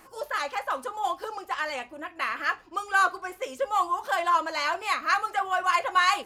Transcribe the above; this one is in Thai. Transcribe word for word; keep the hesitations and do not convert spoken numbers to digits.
กูสายแค่สองชั่วโมงคือมึงจะอะไรกับกูนักหนาฮะมึงรอกูเป็นสี่ชั่วโมงกูเคยรอมาแล้วเนี่ยฮะมึงจะโวยวายทำไม